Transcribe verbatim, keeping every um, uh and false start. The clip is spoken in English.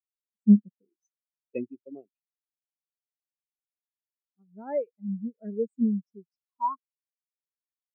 Thank you so much. All right, and you are listening to Talk